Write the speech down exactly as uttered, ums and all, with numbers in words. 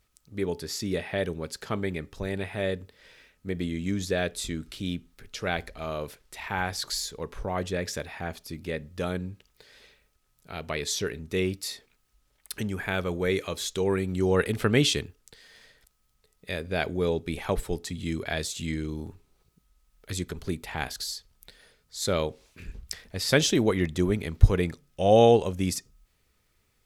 be able to see ahead and what's coming and plan ahead. Maybe you use that to keep track of tasks or projects that have to get done uh, by a certain date. And you have a way of storing your information uh, that will be helpful to you as you as you complete tasks. So essentially what you're doing in putting all of these